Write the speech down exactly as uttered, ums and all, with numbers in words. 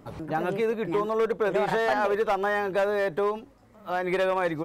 ഞങ്ങൾക്ക് ഇത് കിട്ടുമെന്നുള്ളൊരു പ്രതീക്ഷ അവർ തന്നാൽ ഞങ്ങൾക്ക് അത് ഏറ്റവും അനുഗ്രഹമായിരിക്കും.